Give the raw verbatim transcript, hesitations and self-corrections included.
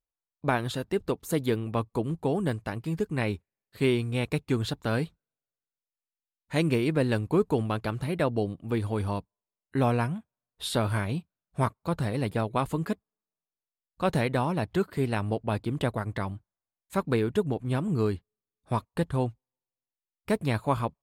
Bạn sẽ tiếp tục xây dựng và củng cố nền tảng kiến thức này khi nghe các chương sắp tới. Hãy nghĩ về lần cuối cùng bạn cảm thấy đau bụng vì hồi hộp, lo lắng, sợ hãi hoặc có thể là do quá phấn khích. Có thể đó là trước khi làm một bài kiểm tra quan trọng, phát biểu trước một nhóm người hoặc kết hôn. Các nhà khoa học